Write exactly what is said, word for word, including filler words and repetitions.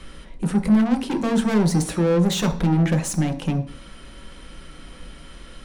If we can only keep those roses through all the shopping and dressmaking.